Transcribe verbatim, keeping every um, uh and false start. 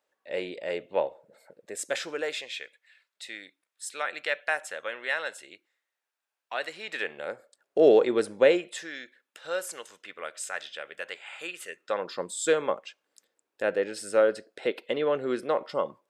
a, a well, this special relationship to slightly get better, but in reality, either he didn't know, or it was way too personal for people like Sajid Javid that they hated Donald Trump so much that they just decided to pick anyone who is not Trump